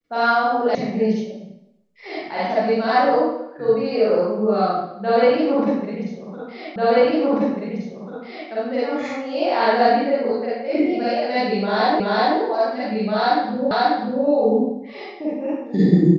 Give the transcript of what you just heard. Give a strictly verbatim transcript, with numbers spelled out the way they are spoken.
पाँव हो लगे। अच्छा, बीमार हो तो भी अ, वो, दौड़े की हो देश हो, दौड़े की हो देश हो। कम से कम हम ये आजादी से बोल सकते हैं कि भाई मैं बीमार हूँ और मैं बीमार हूँ हूँ।